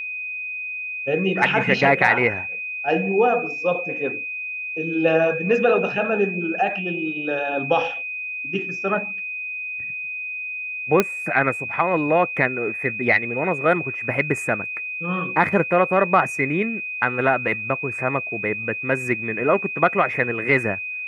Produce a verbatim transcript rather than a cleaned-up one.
فاهمني؟ يبقى حد حد يشجعك يشجعك. عليها. ايوه بالظبط كده. ال- بالنسبه لو دخلنا للاكل ال- البحر، ليك في السمك؟ بص انا سبحان الله كان في يعني من وانا صغير ما كنتش بحب السمك. امم. اخر ثلاث اربع سنين انا لا بقيت باكل سمك وبقيت بتمزج منه. الاول كنت باكله عشان الغذاء،